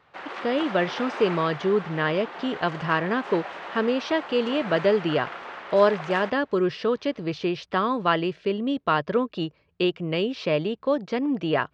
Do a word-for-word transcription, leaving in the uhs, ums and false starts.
कई वर्षों से मौजूद नायक की अवधारणा को हमेशा के लिए बदल दिया और ज्यादा पुरुषोचित विशेषताओं वाले फिल्मी पात्रों की एक नई शैली को जन्म दिया।